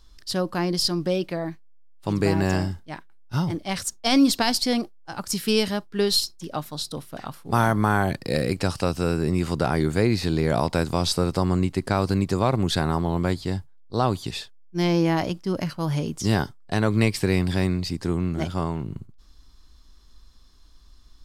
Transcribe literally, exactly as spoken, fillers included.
Zo kan je dus zo'n beker van binnen. Water, ja. Oh. En echt en je spijsvertering activeren plus die afvalstoffen afvoeren. Maar, maar eh, ik dacht dat uh, in ieder geval de Ayurvedische leer altijd was dat het allemaal niet te koud en niet te warm moet zijn. Allemaal een beetje lauwtjes. Nee, ja, ik doe echt wel heet. Ja, en ook niks erin, geen citroen, nee. Gewoon.